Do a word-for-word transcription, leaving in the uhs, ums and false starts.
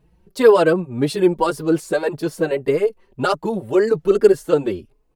వచ్చే వారం machine impossible seven చూస్తానంటే నాకు వొళ్ళు పులకరిస్తోంది.